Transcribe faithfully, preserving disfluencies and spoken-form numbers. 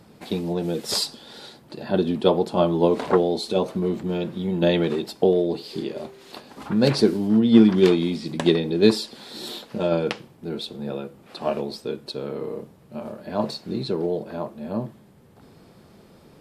limits, how to do double time, low crawl, stealth movement, you name it, it's all here. It makes it really, really easy to get into this. Uh, there are some of the other titles that uh, are out. These are all out now.